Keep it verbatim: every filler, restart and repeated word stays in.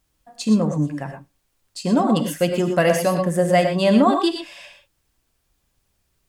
чиновника. Чиновник схватил поросенка за задние ноги